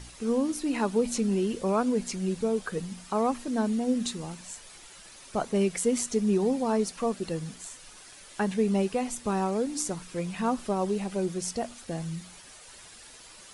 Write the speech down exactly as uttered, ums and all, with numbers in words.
The rules we have wittingly or unwittingly broken are often unknown to us, but they exist in the all-wise providence, and we may guess by our own suffering how far we have overstepped them.